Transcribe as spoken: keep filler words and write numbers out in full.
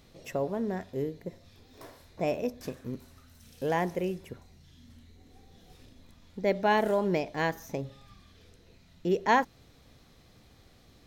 Chowana ug. Teche. Ladrillo. De barro me hacen. Y hacen.